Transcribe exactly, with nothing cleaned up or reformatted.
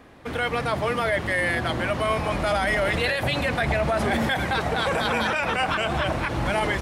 Dentro de plataforma que, que también lo podemos montar ahí hoy. Tiene finger para que no pueda subir. Mira,